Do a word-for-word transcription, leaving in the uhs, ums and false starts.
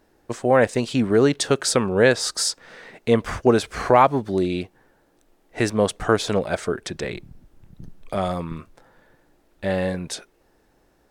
before, and I think he really took some risks in what is probably his most personal effort to date. Um, and